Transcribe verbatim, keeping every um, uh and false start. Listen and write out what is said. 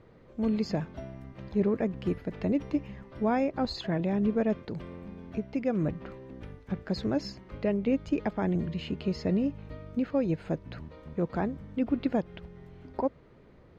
mul'isa. Yeroo dhaggeeffattanitti waa'ee Awustiraaliyaa ni barattu, itti gammaddu. Akkasumas dandeettii afaan Ingilishii keessanii ni fooyyeffattu yookaan ni guddifattu.